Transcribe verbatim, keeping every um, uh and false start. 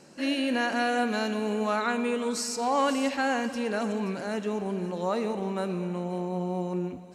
الذين آمنوا وعملوا الصالحات لهم أجر غير ممنون